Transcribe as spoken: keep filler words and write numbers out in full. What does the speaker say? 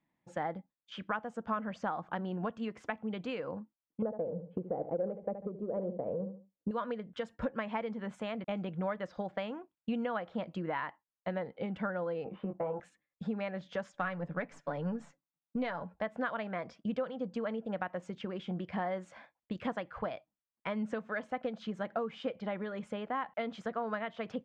said. She brought this upon herself. I mean, what do you expect me to do? Nothing, she said. I don't expect you to do anything. You want me to just put my head into the sand and ignore this whole thing? You know I can't do that. And then internally, she thinks, he managed just fine with Rick's flings. No, that's not what I meant. You don't need to do anything about the situation because, because I quit. And so for a second, she's like, oh shit, did I really say that? And she's like, oh my God, should I take